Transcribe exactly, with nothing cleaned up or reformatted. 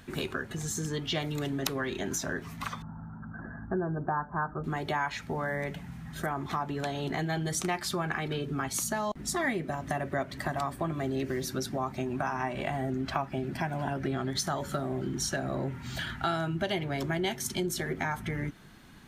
paper because this is a genuine Midori insert. And then the back half of my dashboard from Hobby Lane. And then this next one I made myself. Sorry about that abrupt cutoff. One of my neighbors was walking by and talking kind of loudly on her cell phone. So, um, but anyway, my next insert after